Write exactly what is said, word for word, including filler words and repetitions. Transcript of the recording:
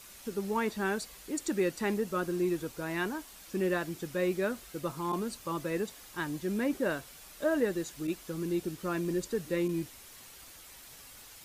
At the White House is to be attended by the leaders of Guyana, Trinidad and Tobago, the Bahamas, Barbados and Jamaica. Earlier this week, Dominican Prime Minister Dame